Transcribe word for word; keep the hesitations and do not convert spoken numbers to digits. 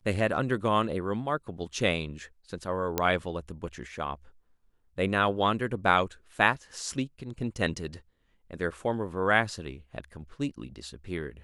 They had undergone a remarkable change since our arrival at the butcher's shop. They now wandered about, fat, sleek, and contented, and their former voracity had completely disappeared.